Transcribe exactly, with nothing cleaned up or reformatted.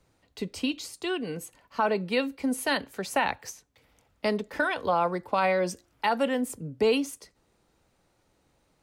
to teach students how to give consent for sex. And current law requires evidence-based